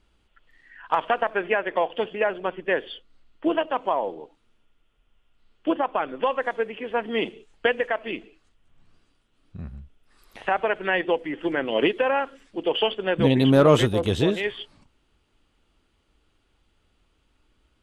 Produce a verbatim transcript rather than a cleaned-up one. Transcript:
Αυτά τα παιδιά, δεκαοκτώ χιλιάδες μαθητές, πού θα τα πάω εγώ? Πού θα πάνε? δώδεκα παιδικοί σταθμοί, πέντε καπί. Mm-hmm. Θα έπρεπε να ειδοποιηθούμε νωρίτερα, ούτως ώστε να ειδοποιηθούμε. Να ενημερώσετε κι εσείς.